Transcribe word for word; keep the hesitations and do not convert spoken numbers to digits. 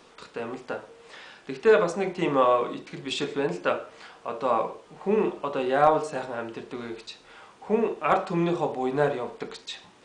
утгатай юм л та. Тэгвэл бас нэг тийм итгэл бишэл байна л да. Одоо хүн одоо яавал сайхан амьдэрдэг вэ гэж. Хүн ард түмнийхөө буйнаар явдаг гэж.